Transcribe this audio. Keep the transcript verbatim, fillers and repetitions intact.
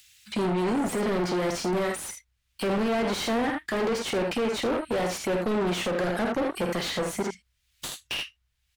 ibiri z'erangi ya kinyaatsi emwe yagishara kandi ekicweka ekyo yakiteeka omu maisho ga apple etashazire.